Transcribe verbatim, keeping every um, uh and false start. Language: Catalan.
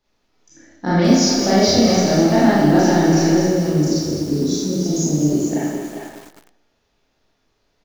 A més, ofereix finestres alternatives a l'emissió de diferents dispositius mitjançant registre.